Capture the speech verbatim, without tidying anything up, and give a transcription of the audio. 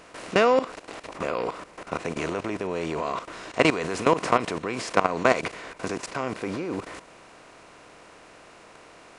No? No. I think you're lovely the way you are. Anyway, there's no time to restyle Meg, as it's time for you